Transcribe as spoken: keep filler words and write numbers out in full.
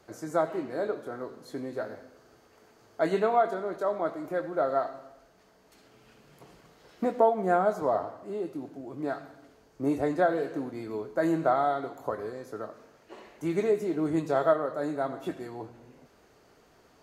စစ်စားတင်တယ်လို့ကျွန်တော်တို့ဆွေးနွေးကြတယ်အရင်တော့ကကျွန်တော်တို့အကြောင်းမှတင်ခဲ့ဘူးလားကနှစ်ပေါင်းများစွာအေးအတူပူအမြနေထိုင်ကြတဲ့အတူတွေကိုတိုင်းရင်းသားလို့ခေါ်တယ်ဆိုတော့ဒီကနေ့အထိလူဟင်ဂျာကတော့တိုင်းရင်းသားမဖြစ်သေးဘူး